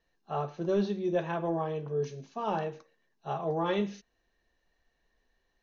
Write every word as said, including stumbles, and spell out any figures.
Uh, for those of you that have Orion version five, uh, Orion